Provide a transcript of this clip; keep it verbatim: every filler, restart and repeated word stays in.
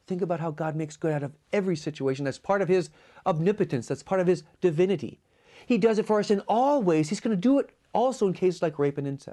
Think about how God makes good out of every situation. That's part of His omnipotence. That's part of His divinity. He does it for us in all ways. He's going to do it also in cases like rape and incest.